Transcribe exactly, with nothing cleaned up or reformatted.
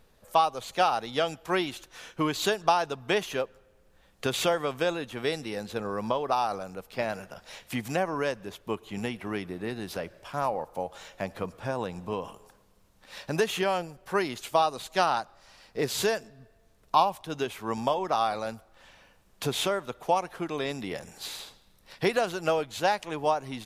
Father Scott, a young priest who was sent by the bishop to serve a village of Indians in a remote island of Canada. If you've never read this book, you need to read it. It is a powerful and compelling book. And this young priest, Father Scott, is sent off to this remote island to serve the Quatacoodle Indians. He doesn't know exactly what he's